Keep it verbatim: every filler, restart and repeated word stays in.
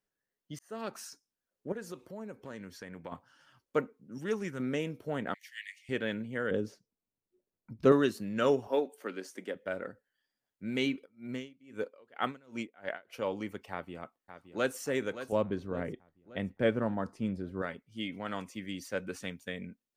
He sucks. What is the point of playing Hussein Ubah? But really, the main point I'm trying to hit in here is there is no hope for this to get better. Maybe, maybe the okay. I'm gonna leave. I actually, I'll leave a caveat. caveat. Let's say the let's, club is right and Pedro Martins is right. He went on T V, said the same thing